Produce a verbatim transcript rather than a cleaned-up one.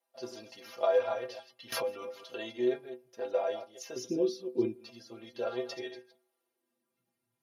sind die Freiheit, die Vernunftregel, der Laizismus und die Solidarität.